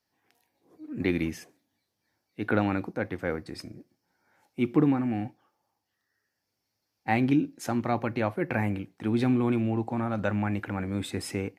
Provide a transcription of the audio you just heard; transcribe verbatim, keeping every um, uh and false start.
Degrees. ఇక్కడ మనకు thirty five వచ్చేసింది. ఇప్పుడు మనము angle sum property of a triangle, త్రిభుజంలోని మూడు కోణాల ధర్మాన్ని ఇక్కడ మనం యూజ్ చేస్తే